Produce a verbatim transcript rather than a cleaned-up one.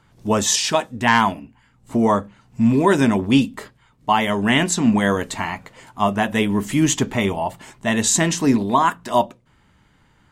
was shut down for more than a week by a ransomware attack uh, that they refused to pay off, that essentially locked up